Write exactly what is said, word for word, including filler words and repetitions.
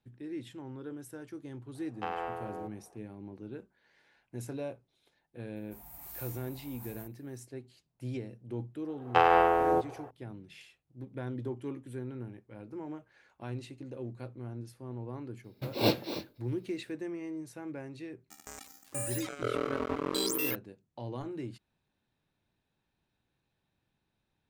Türkleri için onlara mesela çok empoze edilmiş bu tarz bir mesleği almaları. Mesela e, kazancı iyi garanti meslek diye doktor olmak bence çok yanlış. Bu, ben bir doktorluk üzerinden örnek verdim ama aynı şekilde avukat, mühendis falan olan da çok var. Bunu keşfedemeyen insan bence direkt iş bırakmaktan ziyade alan değiş.